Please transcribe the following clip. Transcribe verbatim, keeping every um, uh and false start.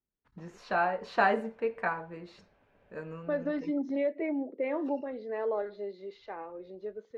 De chá, chás impecáveis. Eu não, Mas não hoje tenho... em dia tem, tem algumas, né, lojas de chá. Hoje em dia você